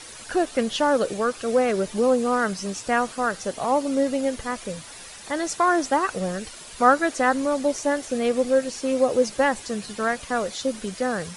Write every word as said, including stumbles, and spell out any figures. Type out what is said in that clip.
Cook and Charlotte worked away with willing arms and stout hearts at all the moving and packing, and as far as that went, Margaret's admirable sense enabled her to see what was best and to direct how it should be done.